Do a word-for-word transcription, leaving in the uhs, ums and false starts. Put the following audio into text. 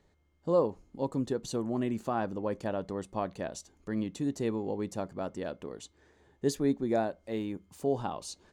Hello, welcome to episode one eighty-five of the White Cat Outdoors podcast, bringing you to the table while we talk about the outdoors. This week we got a full house.